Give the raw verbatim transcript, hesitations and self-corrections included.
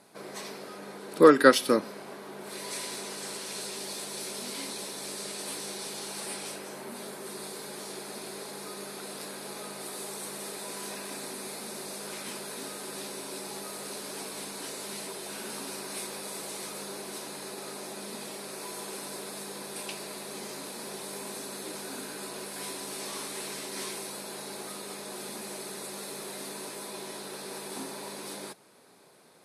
Только что.